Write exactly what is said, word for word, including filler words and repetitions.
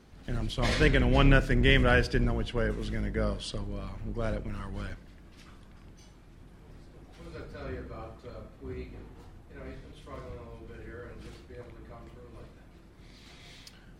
You know, so I'm thinking a one nothing game, but I just didn't know which way it was going to go. So uh, I'm glad it went our way. What does that tell you about uh, Puig? And, you know, he's been struggling a little bit here, and just be able to come through like